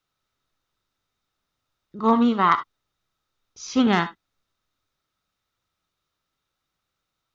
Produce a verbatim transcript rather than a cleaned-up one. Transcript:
ゴミは死が